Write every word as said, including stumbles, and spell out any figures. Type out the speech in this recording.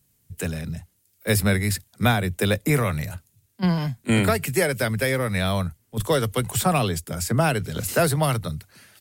ne. Esimerkiksi määrittele ironia. Mm. Mm. Kaikki tiedetään, mitä ironia on, mutta koitapa sanallistaa se, määritellä se. Täysin mahdotonta.